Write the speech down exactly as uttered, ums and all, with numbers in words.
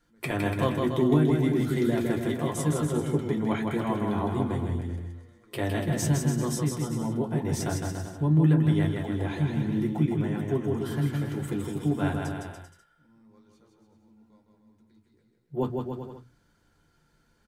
كانت تربط والدي بالخلافة آصرة حب واحترام عظيمين. كان إنسانا بسيطا ومؤنسا وملبيا كل حين لكل ما يقوله الخليفة في الخطوبات.